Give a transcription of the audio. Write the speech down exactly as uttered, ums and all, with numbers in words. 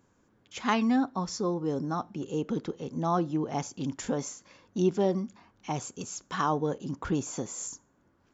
China also will not be able to ignore U S interests even as its power increases.